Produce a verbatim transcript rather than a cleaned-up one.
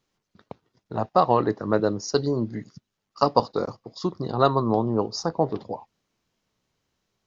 La parole est à Madame Sabine Buis, rapporteure, pour soutenir l'amendement numéro cinquante-trois.